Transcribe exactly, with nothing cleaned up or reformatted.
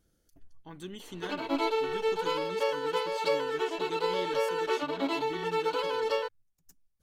En demi-finale, les deux protagonistes avaient respectivement battu Gabriela Sabatini et Belinda Carrera.